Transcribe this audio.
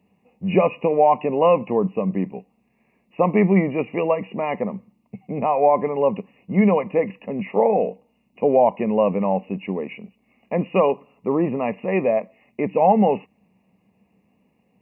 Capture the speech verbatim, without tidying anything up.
just to walk in love towards some people. Some people you just feel like smacking them, not walking in love. To, you know it takes control to walk in love in all situations. And so the reason I say that, it's almost